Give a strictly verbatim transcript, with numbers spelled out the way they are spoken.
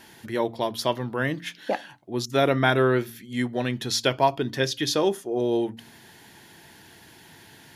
P L Club Southern Branch. Yeah. Was that a matter of you wanting to step up and test yourself, or